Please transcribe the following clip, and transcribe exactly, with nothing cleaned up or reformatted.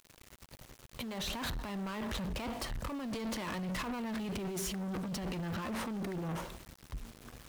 In der Schlacht bei Malplaquet kommandierte er eine Kavalleriedivision unter General von Bülow.